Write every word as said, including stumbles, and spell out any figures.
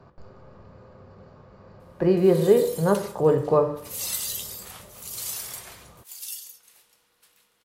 Привяжи на сколько?